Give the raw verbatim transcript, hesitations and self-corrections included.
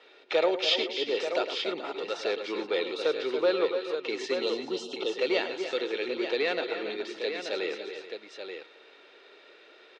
Carocci ed è stato firmato da Sergio Lubello. Sergio Lubello che insegna linguistica italiana, storia della lingua italiana all'Università di Salerno.